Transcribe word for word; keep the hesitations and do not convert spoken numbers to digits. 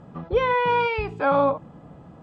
Yay! So